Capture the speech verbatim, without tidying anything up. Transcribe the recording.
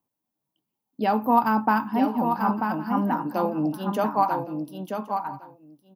有個阿伯喺紅磡紅磡南道唔見咗個銀唔見咗個銀